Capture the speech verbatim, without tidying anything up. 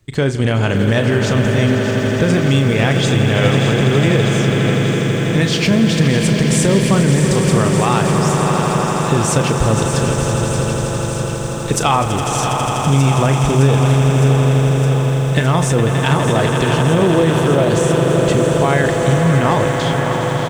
Because we know how to measure something doesn't mean we actually know what it really is. And it's strange to me that something so fundamental to our lives is such a puzzle to us. It's obvious. We need light to live. And also, without light, there's no way for us to acquire any knowledge.